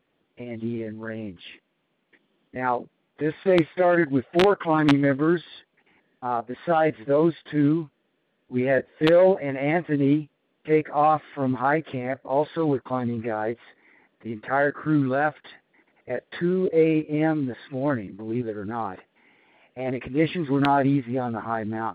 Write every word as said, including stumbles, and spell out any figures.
Andean range. Now, this phase started with four climbing members. Uh, besides those two, we had Phil and Anthony take off from high camp, also with climbing guides. The entire crew left at two a m this morning, believe it or not. And the conditions were not easy on the high mountain.